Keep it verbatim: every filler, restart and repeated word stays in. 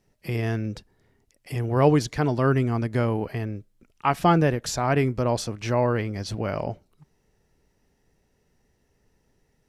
and and we're always kind of learning on the go. And I find that exciting, but also jarring as well.